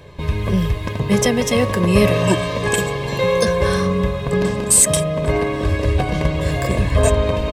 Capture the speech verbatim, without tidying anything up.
うん、めちゃめちゃよく見えるわ。好き。